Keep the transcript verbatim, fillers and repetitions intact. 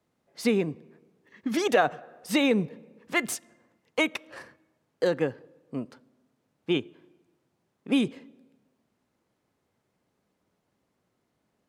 Sehen. Wieder sehen. Wit. Ich. Irgend. Wie. Wie.